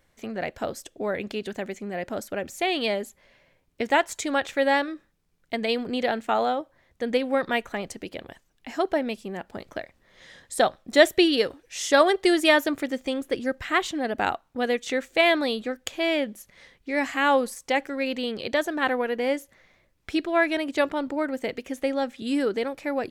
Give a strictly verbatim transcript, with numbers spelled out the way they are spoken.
everything that I post or engage with everything that I post. What I'm saying is, if that's too much for them and they need to unfollow, then they weren't my client to begin with. I hope I'm making that point clear. So just be you. Show enthusiasm for the things that you're passionate about, whether it's your family, your kids, your house, decorating. It doesn't matter what it is. People are going to jump on board with it because they love you. They don't care what